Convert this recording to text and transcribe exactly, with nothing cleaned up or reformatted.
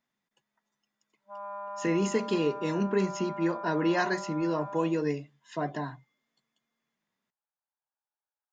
Se dice que, en un principio, habría recibido apoyo de Fatah.